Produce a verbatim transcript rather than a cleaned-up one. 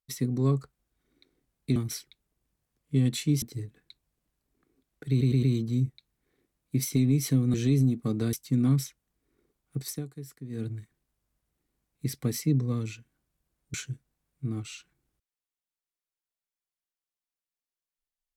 всех благ и нас, и очиститель. Приди и вселися в нашей жизни, подасти нас от всякой скверны, и спаси блаже души наши.